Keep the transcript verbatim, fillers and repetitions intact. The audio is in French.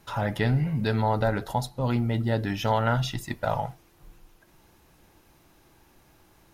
Hagen demanda le transport immédiat de Jeanlin chez ses parents.